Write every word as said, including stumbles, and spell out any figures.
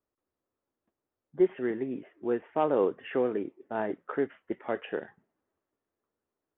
This release was followed shortly by Cribb's departure.